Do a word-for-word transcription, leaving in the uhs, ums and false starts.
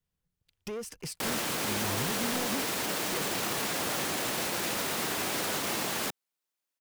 test